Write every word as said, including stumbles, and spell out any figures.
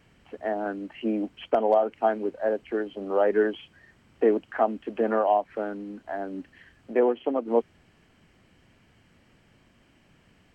and he spent a lot of time with editors and writers. They would come to dinner often, and they were some of the most